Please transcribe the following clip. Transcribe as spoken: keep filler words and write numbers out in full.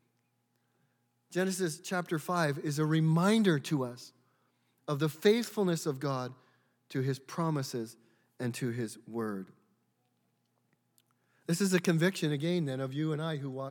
Genesis chapter five is a reminder to us of the faithfulness of God to his promises and to his word. This is a conviction, again, then, of you and I who walk